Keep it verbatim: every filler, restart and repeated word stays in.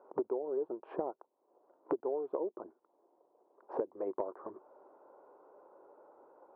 "The door isn't shut. The door's open," said May Bartram.